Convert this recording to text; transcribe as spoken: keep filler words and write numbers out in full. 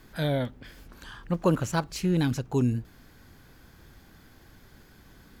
เอ่อรบกวนขอทราบชื่อนามสกุล